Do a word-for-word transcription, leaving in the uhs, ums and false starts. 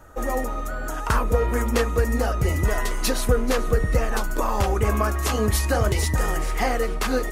I won't remember nothing, just remember that I balled and my team stunning. Had a good